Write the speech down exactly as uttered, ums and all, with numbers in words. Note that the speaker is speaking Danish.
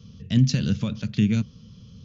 antallet af folk, der klikker